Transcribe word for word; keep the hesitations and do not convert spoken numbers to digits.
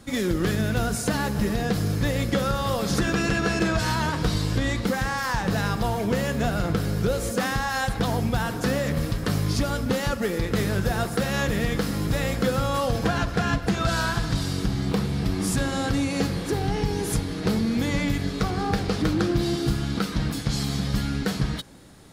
You're in a second, they go shibby-dibby-doo-ah. Big prize, I'm a winner. The size of my dick, Chaneri is outstanding. They go wap-a-doo-ah. Sunny days were made for you.